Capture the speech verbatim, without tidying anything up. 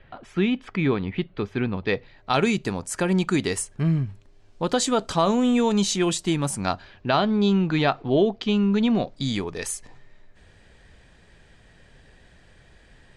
吸い付くようにフィットするので歩いても疲れにくいです、うん、私はタウン用に使用していますがランニングやウォーキングにもいいようです。